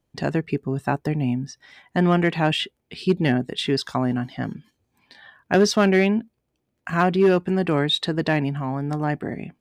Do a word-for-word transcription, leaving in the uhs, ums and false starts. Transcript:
to other people without their names and wondered how she, he'd know that she was calling on him. I was wondering, how do you open the doors to the dining hall in the library?